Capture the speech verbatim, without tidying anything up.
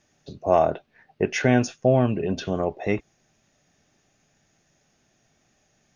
pod, it transformed into an opaque